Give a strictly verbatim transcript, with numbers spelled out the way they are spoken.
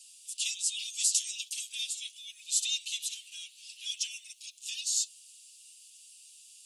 Kids always turn the pump off before the steam keeps coming out. Now, John, I'm going to put this